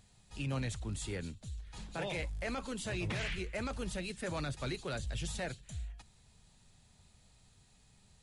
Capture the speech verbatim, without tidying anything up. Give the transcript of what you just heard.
i no n'és conscient. Perquè oh. hem aconseguit hem aconseguit fer bones pel·lícules, això és cert.